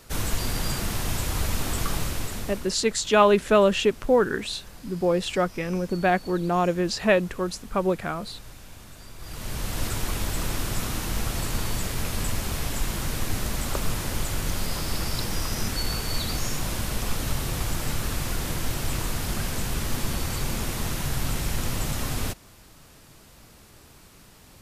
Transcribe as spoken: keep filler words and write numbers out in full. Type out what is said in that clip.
At the Six Jolly Fellowship Porters, the boy struck in with a backward nod of his head towards the public house.